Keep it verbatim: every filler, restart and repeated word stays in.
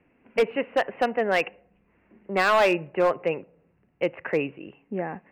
it's just something like, now I don't think it's crazy. Yeah.